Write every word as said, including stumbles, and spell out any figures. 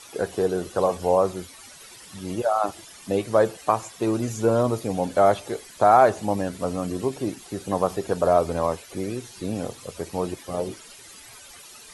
aquelas, aquelas vozes de I A, meio que vai pasteurizando, assim, o momento. Eu acho que tá esse momento, mas não digo que, que isso não vai ser quebrado, né? Eu acho que sim, a tecnologia vai